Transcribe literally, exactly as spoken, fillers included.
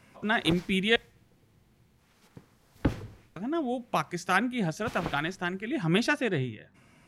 अपना इंपीरियल है ना, वो पाकिस्तान की हसरत अफगानिस्तान के लिए हमेशा से रही है।